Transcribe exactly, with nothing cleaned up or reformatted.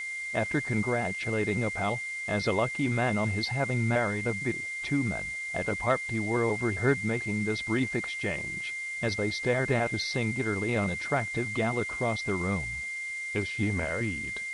After congratulating Apal as a lucky man on his having married a beauty, two men at a party were overheard making this brief exchange as they stared at a singularly unattractive gal across the room. "Is she married?"